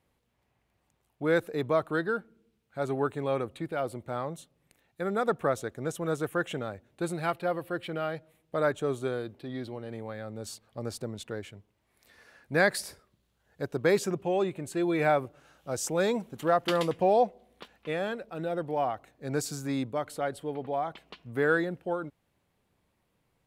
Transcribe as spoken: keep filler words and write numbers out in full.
with a buck rigger, has a working load of two thousand pounds, and another Prusik, and this one has a friction eye. Doesn't have to have a friction eye, but I chose to, to use one anyway on this, on this demonstration. Next, at the base of the pole, you can see we have a sling that's wrapped around the pole and another block, and this is the buck side swivel block. Very important.